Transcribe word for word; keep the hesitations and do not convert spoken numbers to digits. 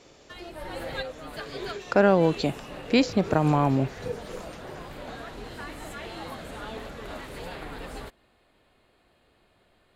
караоке песня про маму.